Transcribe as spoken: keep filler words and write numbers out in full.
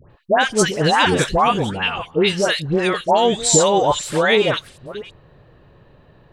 That's, that's, like, that's the problem now. Is that they're all so afraid of